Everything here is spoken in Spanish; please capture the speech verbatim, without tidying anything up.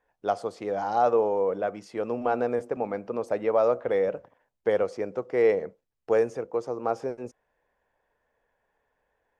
la sociedad o la visión humana en este momento nos ha llevado a creer, pero siento que pueden ser cosas más sencillas